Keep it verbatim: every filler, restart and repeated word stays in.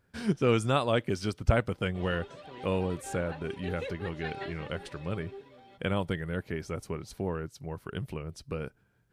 So it's not like it's just the type of thing where, oh, it's sad that you have to go get, you know, extra money. And I don't think in their case that's what it's for. It's more for influence. But